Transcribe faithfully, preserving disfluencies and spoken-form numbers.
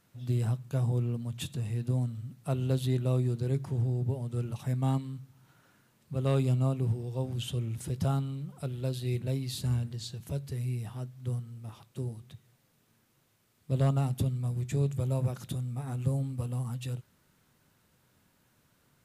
دي حقه المجتهدون الذي لا يدركه بعد الحمم ولا يناله غوص الفتن الذي ليس لصفته حد محدود ولا نعت موجود ولا وقت معلوم ولا أجل